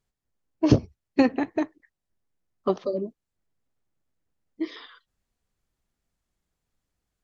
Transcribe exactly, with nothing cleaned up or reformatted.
خلصانة.